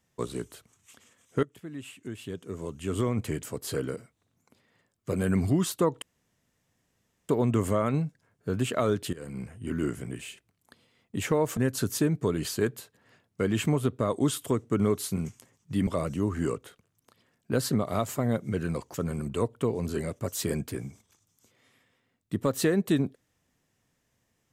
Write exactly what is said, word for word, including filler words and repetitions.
Högt will ich euch jet über die Gesundheit erzählen. Wenn einem Husdoktor und du waren, dat ich altien, je löwe nicht. Ich hoffe nicht so simpel ich sit, weil ich muss ein paar Ausdrücke benutzen, die im Radio hört. Lass mir anfangen mit den von einem Doktor und seiner Patientin. Die Patientin